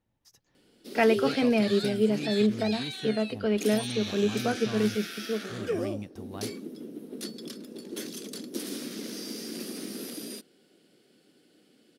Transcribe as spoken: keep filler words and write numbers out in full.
Kaleko jendeari begira zabiltzala, irratiko deklarazio politikoak etorri zaizkizu gogora.